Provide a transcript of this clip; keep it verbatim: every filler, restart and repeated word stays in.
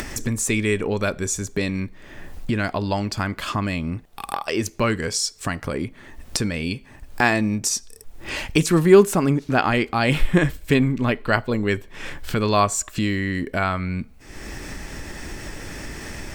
it's been seeded or that this has been, you know, a long time coming uh, is bogus, frankly, to me. And it's revealed something that I, I have been like grappling with for the last few um,